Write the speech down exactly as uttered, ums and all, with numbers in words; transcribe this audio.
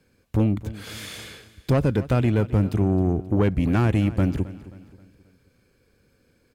punct. Toate detaliile pentru webinarii, pentru